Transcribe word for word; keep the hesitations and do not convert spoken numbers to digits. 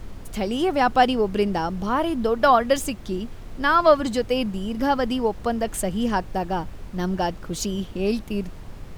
ಸ್ಥಳೀಯ ವ್ಯಾಪಾರಿ ಒಬ್ರಿಂದ ಭಾರಿ ದೊಡ್ಡ ಆರ್ಡರ್ ಸಿಕ್ಕಿ ನಾವ್ ಅವ್ರ್ ಜೊತೆ ದೀರ್ಘಾವಧಿ ಒಪ್ಪಂದಕ್ ಸಹಿ ಹಾಕ್ದಾಗ ನಮ್ಗಾದ್ ಖುಷಿ ಹೇಳ್ತೀರದ್.